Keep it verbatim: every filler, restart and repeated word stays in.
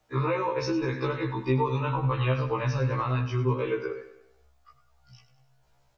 El reo es el director ejecutivo de una compañía japonesa llamada Judo Ltd.